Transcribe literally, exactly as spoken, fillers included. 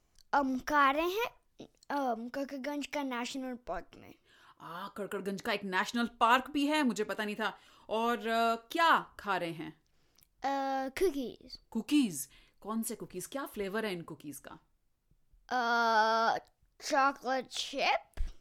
हम आ रहे हैं कड़कड़गंज का नेशनल पार्क में। आ कड़कड़गंज का एक नेशनल पार्क भी है, मुझे पता नहीं था। और आ, क्या खा रहे हैं? कुकीज। कुकीज? कौन से कुकीज? क्या फ्लेवर है इन कुकीज का? Chocolate chip